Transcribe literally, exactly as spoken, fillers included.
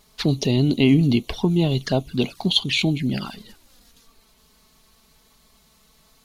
fontaine est une des premières étapes de la construction du Mirail.